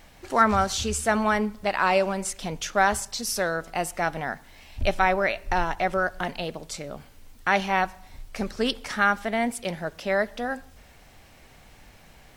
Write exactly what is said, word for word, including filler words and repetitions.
Foremost, she's someone that Iowans can trust to serve as governor if I were uh, ever unable to. I have complete confidence in her character,